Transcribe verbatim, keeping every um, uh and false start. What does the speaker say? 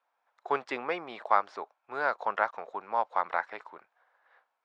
คุณจึงไม่มีความสุขเมื่อคนรักของคุณมอบความรักให้คุณ